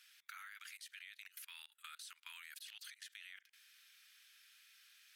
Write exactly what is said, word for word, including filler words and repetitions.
elkaar hebben geïnspireerd. In ieder geval, uh, Sampaoli heeft het slot geïnspireerd.